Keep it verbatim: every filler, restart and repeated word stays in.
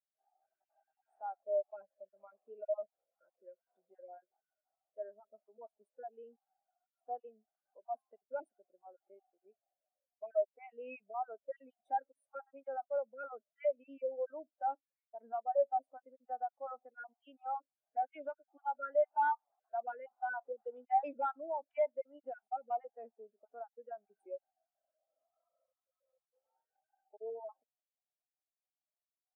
sacó bastante tranquilo, así que suggero teille hakattu Morten Sterling, Sterling on vast klassikat Balotelli, Balotelli, Balotelli, cerca di fare video da quello Balotelli, o lupta, per la baleta, scoate video da quello Fernandinho, la tesa che sulla baleta, la baleta pierde video, Ivan nu o pierde video, la baleta este un jucător atât de ambițios. O